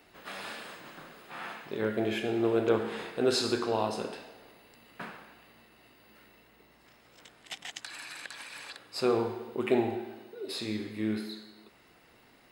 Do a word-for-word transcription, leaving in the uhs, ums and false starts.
The air conditioner in the window. And this is the closet. So we can see views